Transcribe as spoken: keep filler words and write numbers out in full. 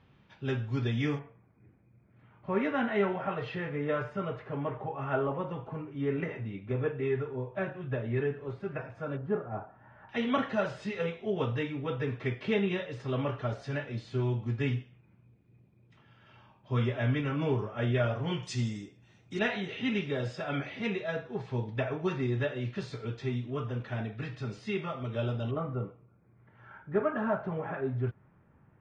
la gudayo hooyadan ayaa waxa la sheegayaa sanadka markuu ahaa laba kun iyo lix gabadheeda oo aad u daayareed oo saddex sano jir ah ay markaasi ay u waday wadanka Kenya isla markaasina ay soo guday hooyo Amina Nuur ayaa runtii ila ay xiligaas ama xili aad u fog dacwadeeda ay ka socotay wadankan Britain siiba magaalada London gabadha haatan waxa ay jirtay